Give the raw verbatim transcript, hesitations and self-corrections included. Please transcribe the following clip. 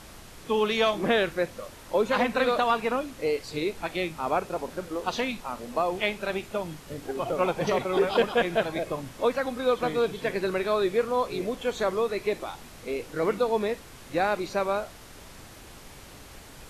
Tú, Leon. Perfecto. ¿Hoy ¿Has entrevistado a alguien hoy? Eh, sí. ¿A quién? A Bartra, por ejemplo. ¿Ah, sí? A Gumbau. Entrevistón. Entrevistón. No lo he escuchado, pero un entrevistón. Hoy se ha cumplido el plazo sí, de fichajes sí. del mercado de invierno y mucho se habló de Kepa. Eh, Roberto Gómez ya avisaba